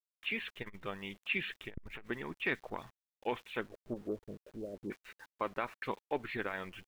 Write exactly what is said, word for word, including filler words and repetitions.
Ciszkiem do niej, ciszkiem, żeby nie uciekła! Ostrzegł półgłosem kulawiec, badawczo obzierając